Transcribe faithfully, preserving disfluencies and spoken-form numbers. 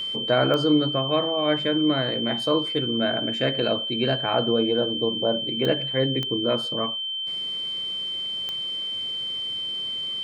وبتاع لازم نطهرها عشان ما, ما يحصلش الم- مشاكل، أو تجيلك عدوى، يجيلك دور برد، يجيلك الحاجات دي كلها الصراحة.